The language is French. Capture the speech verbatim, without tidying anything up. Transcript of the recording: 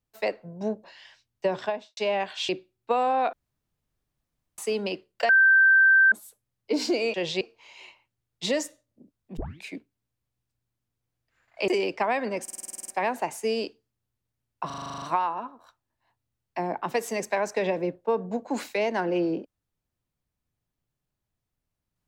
fait beaucoup de recherches. J'ai pas c'est mes connaissances. J'ai, j'ai juste vécu. Et c'est quand même une expérience assez rare. Euh, en fait, c'est une expérience que j'avais pas beaucoup fait dans les